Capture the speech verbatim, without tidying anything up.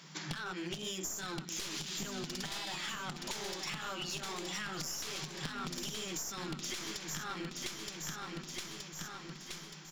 I mean something. No matter how old, how young, how sick, I mean something. I'm, I'm, I'm, I'm.